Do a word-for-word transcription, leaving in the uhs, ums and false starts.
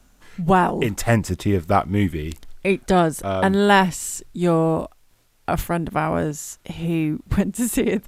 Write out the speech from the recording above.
well intensity of that movie. It does, um, unless you're a friend of ours who went to see it